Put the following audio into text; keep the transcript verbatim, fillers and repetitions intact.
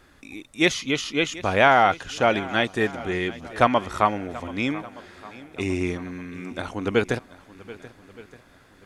יש, יש, יש בעיה קשה ליונייטד בכמה וכמה מובנים. אנחנו נדבר תכף.